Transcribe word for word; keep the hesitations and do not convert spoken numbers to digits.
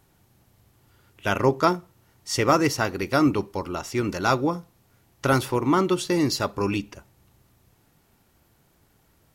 La roca se va desagregando por la acción del agua, transformándose en saprolita.